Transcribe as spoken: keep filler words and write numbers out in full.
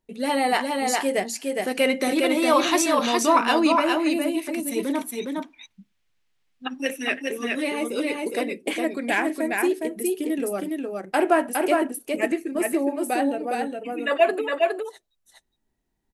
لا لا لا لا لا مش لا كده. مش كده. فكانت تقريبا فكانت هي تقريبا هي وحشة وحشة الموضوع قوي، الموضوع باين قوي، حاجه زي باين كده، حاجه فكانت زي كده، سايبانا. فكانت سايبانا. والله عايز اقول والله لك، عايز اقول وكانت لك احنا وكانت كنا احنا عارفه كنا انت عارفه انت الديسكين اللي ورا، الديسكين اللي ورا اربع اربع ديسكات ديسكات قاعدين في النص، قاعدين في وهم النص، بقى وهم الاربعه بقى دول. الاربعه كنا دول برضو كنا برضو